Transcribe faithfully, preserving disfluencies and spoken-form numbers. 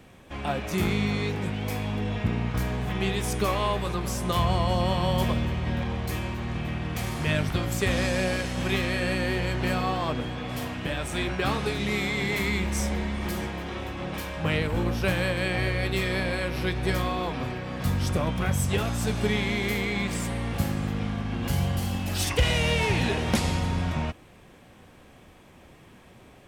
Один в мире скованном сном, между всех времен, безымянный лиц, мы уже не ждем, что проснется приз.